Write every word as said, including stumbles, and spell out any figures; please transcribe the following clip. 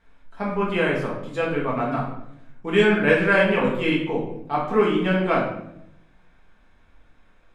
캄보디아에서 기자들과 만나 우리는 레드라인이 어디에 있고 앞으로 이 년간